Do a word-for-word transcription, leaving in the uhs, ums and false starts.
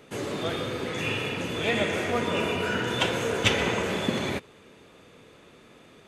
Время закончилось.